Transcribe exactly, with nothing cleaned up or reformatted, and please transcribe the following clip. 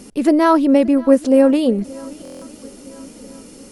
Even now he may be with Liaolin.